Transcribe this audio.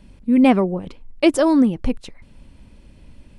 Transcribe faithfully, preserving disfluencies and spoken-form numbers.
You never would. It's only a picture.